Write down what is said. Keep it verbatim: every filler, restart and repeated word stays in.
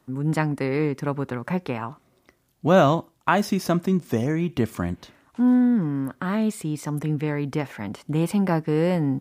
문장들 들어보도록 할게요. Well, I see something very different. 음, I see something very different. 내 생각은